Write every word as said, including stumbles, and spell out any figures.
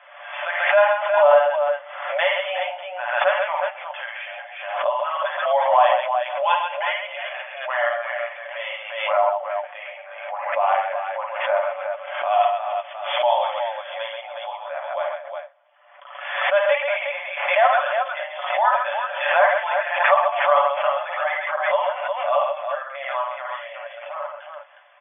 Success was making the central institution a little bit more like what made it where maybe, well, well, twenty-five, twenty-seven, uh, smaller units, making them look that way. So I think the evidence in support of this is actually comes from some of the great proponents of European entrepreneurship at the time.